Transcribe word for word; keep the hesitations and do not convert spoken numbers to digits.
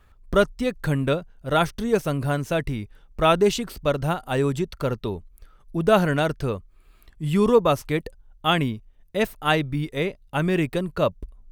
प्रत्येक खंड राष्ट्रीय संघांसाठी प्रादेशिक स्पर्धा आयोजित करतो, उदाहरणार्थ युरोबास्केट आणि एफआयबीए अमेरिकन कप.